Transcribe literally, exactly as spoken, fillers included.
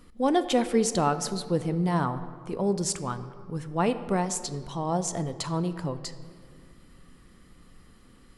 One of Geoffrey's dogs was with him now, the oldest one, with white breast and paws and a tawny coat.